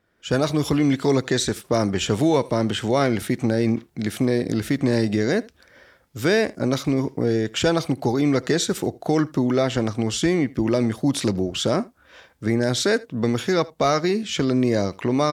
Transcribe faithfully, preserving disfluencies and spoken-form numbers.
שאנחנו יכולים לקרוא לה כסף פעם בשבוע, פעם בשבועיים, לפי תנאי, לפני, לפי תנאי האיגרת, ואנחנו, כשאנחנו קוראים לה כסף, או כל פעולה שאנחנו עושים, היא פעולה מחוץ לבורסה, והיא נעשית במחיר הפארי של הנייר, כלומר,